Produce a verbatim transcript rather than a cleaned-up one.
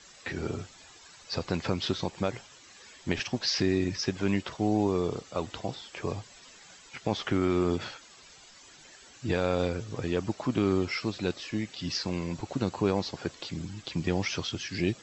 que certaines femmes se sentent mal. Mais je trouve que c'est c'est devenu trop euh, à outrance, tu vois. Je pense que il y a ouais, il y a beaucoup de choses là-dessus qui sont beaucoup d'incohérences en fait qui, m- qui me dérangent sur ce sujet.